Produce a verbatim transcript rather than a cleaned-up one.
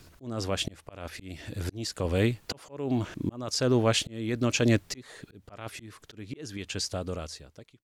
u nas właśnie w parafii w Niskowej. To forum ma na celu właśnie jednoczenie tych parafii, w których jest wieczysta adoracja. Takich